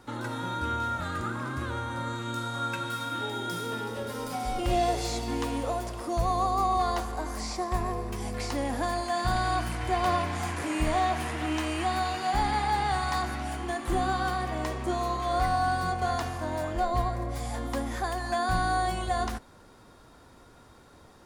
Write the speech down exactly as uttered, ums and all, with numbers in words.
יש בי עוד כוח עכשיו, כשהלכת חייך לי ירח, נתן את אורו בחלון והלילה